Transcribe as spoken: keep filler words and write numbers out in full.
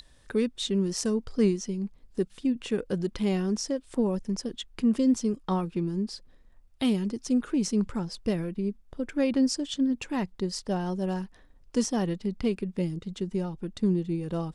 description was so pleasing, the future of the town set forth in such convincing arguments, and its increasing prosperity portrayed in such an attractive style that I decided to take advantage of the opportunity it offered.